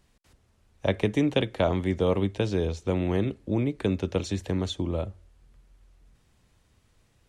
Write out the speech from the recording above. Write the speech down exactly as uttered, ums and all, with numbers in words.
Aquest intercanvi d'òrbites és, de moment, únic en tot el sistema solar.